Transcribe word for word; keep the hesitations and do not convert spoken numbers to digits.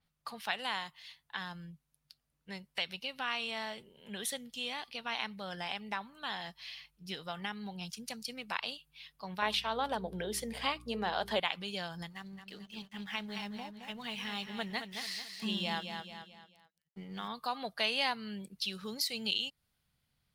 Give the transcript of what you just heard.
không phải là um, tại vì cái vai uh, nữ sinh kia, cái vai Amber là em đóng mà dựa vào năm một nghìn chín trăm chín mươi bảy, còn vai Charlotte là một nữ sinh khác nhưng mà ở thời đại bây giờ là năm kiểu năm hai mươi hai mươi mốt hai mươi mốt hai mươi hai của mình á, thì uh, nó có một cái um, chiều hướng suy nghĩ